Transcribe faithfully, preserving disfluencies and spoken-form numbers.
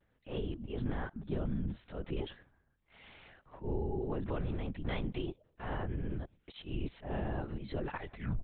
Edirne Jones Dottir, who was born in nineteen ninety, and she's a visual artist.